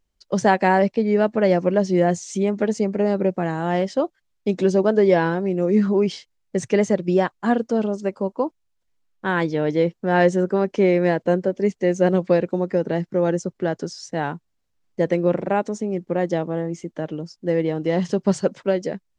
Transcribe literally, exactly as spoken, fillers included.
O sea, cada vez que yo iba por allá por la ciudad, siempre, siempre me preparaba eso. Incluso cuando llevaba a mi novio, uy, es que le servía harto arroz de coco. Ay, oye, a veces como que me da tanta tristeza no poder como que otra vez probar esos platos. O sea, ya tengo rato sin ir por allá para visitarlos. Debería un día de esto pasar por allá.